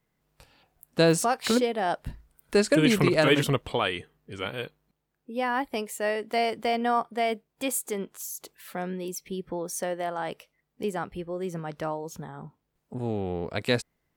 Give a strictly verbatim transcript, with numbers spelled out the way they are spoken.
There's Fuck gonna, shit up. There's going to be the wanna, element... They just want to play, is that it? Yeah, I think so. They're, they're not... They're distanced from these people, so they're like, these aren't people, these are my dolls now. Oh, I guess